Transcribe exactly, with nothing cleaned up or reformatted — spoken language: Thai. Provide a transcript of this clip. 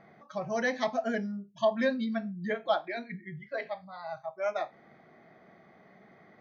ขอโทษด้วยครับเผอิญพอเรื่องนี้มันเยอะกว่าเรื่องอื่นๆที่เคยทำมาครับแล้วแบบ